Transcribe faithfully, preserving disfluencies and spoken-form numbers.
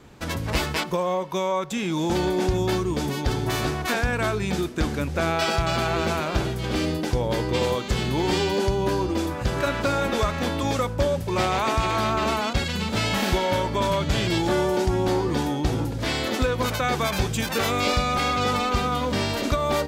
Gogó de ouro, era lindo teu cantar. Gogó de ouro, cantando a cultura popular. Gogó de ouro, levantava a multidão.